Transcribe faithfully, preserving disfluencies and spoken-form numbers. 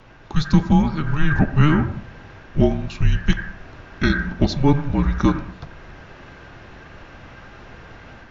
Christopher Henry Rockwell, Wang Sui Pick, and Osman Merican.